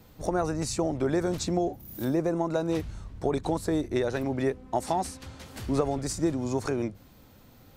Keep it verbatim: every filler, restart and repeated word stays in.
Premières éditions de l'Eventimo, l'événement de l'année pour les conseils et agents immobiliers en France. Nous avons décidé de vous offrir une